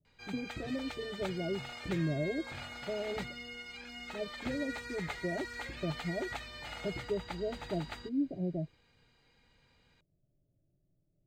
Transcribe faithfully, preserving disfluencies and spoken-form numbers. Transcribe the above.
There's so many things in life to know, and I feel like your book, the help, it's this list of these are the